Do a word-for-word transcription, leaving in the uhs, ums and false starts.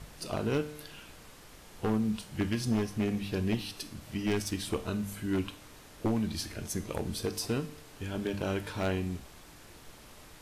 alle. Und wir wissen jetzt nämlich ja nicht, wie es sich so anfühlt ohne diese ganzen Glaubenssätze. Wir haben ja da kein